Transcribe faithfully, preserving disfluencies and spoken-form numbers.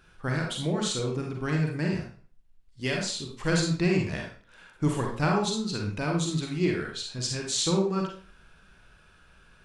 perhaps more so than the brain of man. Yes, of present-day man, who for thousands and thousands of years has had so much